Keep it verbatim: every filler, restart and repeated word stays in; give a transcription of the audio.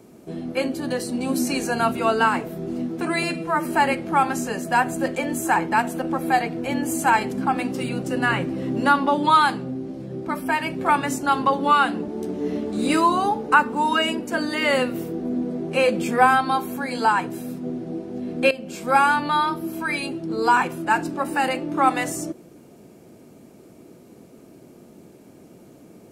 into this new season of your life. Three prophetic promises. That's the insight. That's the prophetic insight coming to you tonight. Number one, prophetic promise number one. You are going to live a drama-free life. A drama-free life. That's prophetic promise